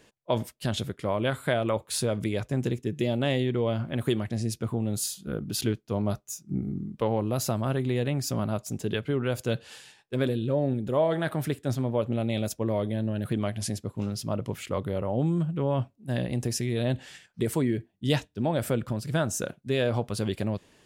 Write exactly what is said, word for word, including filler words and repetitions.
av kanske förklarliga skäl också. Jag vet inte riktigt. Det ena är ju då Energimarknadsinspektionens beslut om att behålla samma reglering som man haft sedan tidigare perioder efter den väldigt långdragna konflikten som har varit mellan elnätsbolagen och Energimarknadsinspektionen som hade på förslag att göra om då, eh, intäktsregleringen. Det får ju jättemånga följdkonsekvenser. Det hoppas jag vi kan åt.